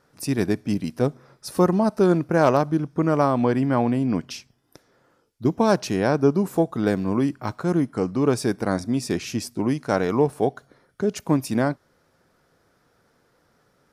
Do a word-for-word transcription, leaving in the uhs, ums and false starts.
țire de pirită, sfărmată în prealabil până la mărimea unei nuci. După aceea dădu foc lemnului, a cărui căldură se transmise șistului, care luă foc, căci conținea